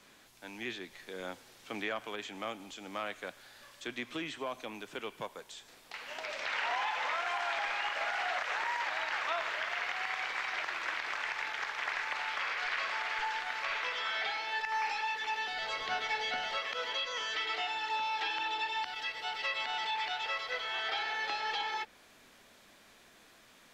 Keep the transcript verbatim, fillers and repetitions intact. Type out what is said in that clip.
and music uh, from the Appalachian Mountains in America. So do you please welcome the Fiddle Puppets.